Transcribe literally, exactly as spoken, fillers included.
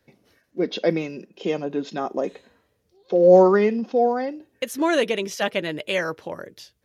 which, I mean, Canada's not like foreign, foreign. It's more like getting stuck in an airport.